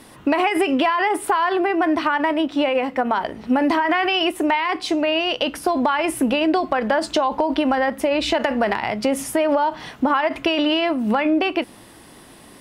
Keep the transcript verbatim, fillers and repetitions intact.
महज ग्यारह साल में मंधाना ने किया यह कमाल। मंधाना ने इस मैच में एक सौ बाईस गेंदों पर दस चौकों की मदद से शतक बनाया, जिससे वह भारत के लिए वनडे